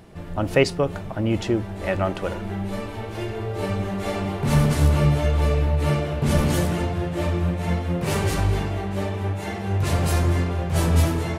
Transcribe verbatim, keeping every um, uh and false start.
on Facebook, on YouTube, and on Twitter.